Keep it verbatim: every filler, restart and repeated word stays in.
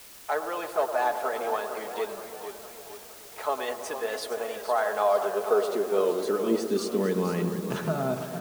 I really felt bad for anyone who didn't come into this with any prior knowledge of the first two films, or at least this storyline.